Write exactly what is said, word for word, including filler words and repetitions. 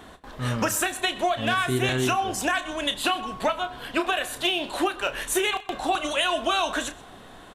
Mm. But since they brought Nasir Jones, now you in the jungle, brother. You better scheme quicker. See, they don't call you ill will because you